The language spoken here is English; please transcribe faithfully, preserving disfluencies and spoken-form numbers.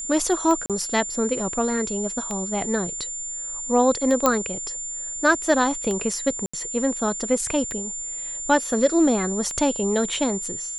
Mister Holcomb slept on the upper landing of the hall that night, rolled in a blanket. Not that I think his witness even thought of escaping, but the little man was taking no chances.